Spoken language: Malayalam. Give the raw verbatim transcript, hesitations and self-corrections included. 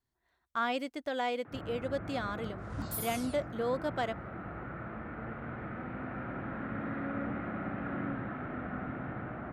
ആയിരത്തിതൊള്ളായിരത്തിഎഴുപത്തിആറിലും രണ്ട് ലോക പര